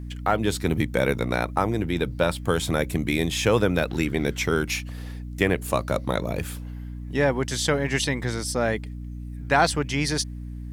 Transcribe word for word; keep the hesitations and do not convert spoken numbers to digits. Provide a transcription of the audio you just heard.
I'm just going to be better than that. I'm going to be the best person I can be and show them that leaving the church didn't fuck up my life. Yeah, which is so interesting because it's like, that's what Jesus